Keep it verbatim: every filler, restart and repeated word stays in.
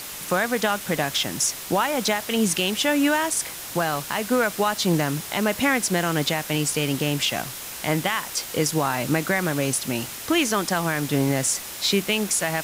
Forever Dog Productions. Why a Japanese game show, you ask? Well, I grew up watching them, and my parents met on a Japanese dating game show. And that is why my grandma raised me. Please don't tell her I'm doing this. She thinks I have